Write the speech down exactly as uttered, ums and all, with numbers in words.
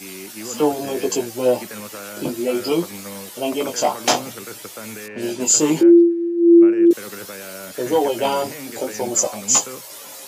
Still a bit of uh, E V A glue, and then give them a tap. As you can see, goes all the way down, cut from the sides.